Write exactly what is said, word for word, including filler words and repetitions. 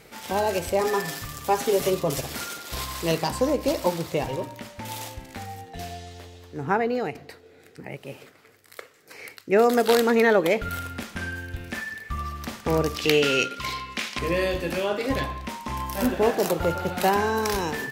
para que sean más fáciles de encontrar, en el caso de que os guste algo. Nos ha venido esto, a ver qué es. Yo me puedo imaginar lo que es, porque... ¿Te traigo la tijera? Un poco, porque es que está...